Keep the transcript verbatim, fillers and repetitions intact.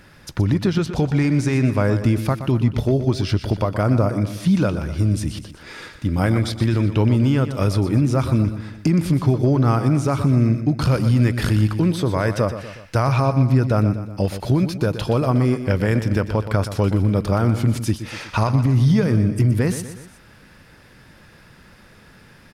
politisches Problem sehen, weil de facto die prorussische Propaganda in vielerlei Hinsicht die Meinungsbildung dominiert, also in Sachen Impfen, Corona, in Sachen Ukraine-Krieg und so weiter. Da haben wir dann aufgrund der Trollarmee, erwähnt in der Podcast-Folge hundertdreiundfünfzig, haben wir hier in, im West